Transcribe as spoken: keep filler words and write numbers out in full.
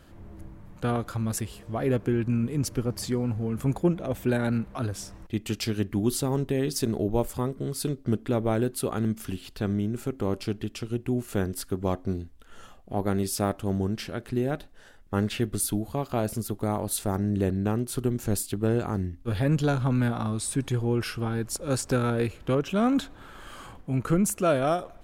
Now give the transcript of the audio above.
Da kann man sich weiterbilden, Inspiration holen, von Grund auf lernen, alles. Die Didgeridoo Sound Days in Oberfranken sind mittlerweile zu einem Pflichttermin für deutsche Didgeridoo-Fans geworden. Organisator Munch erklärt, manche Besucher reisen sogar aus fernen Ländern zu dem Festival an. Händler haben wir aus Südtirol, Schweiz, Österreich, Deutschland und Künstler, ja,